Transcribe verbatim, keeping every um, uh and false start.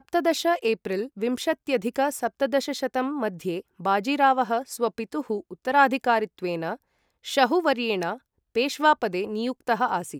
सप्तदश एप्रिल् विंशत्यधिक सप्तदशशतं मध्ये बाजीरावः स्वपितुः उत्तराधिकारित्वेन शहु वर्येण पेश्वापदे नियुक्तः आसीत्।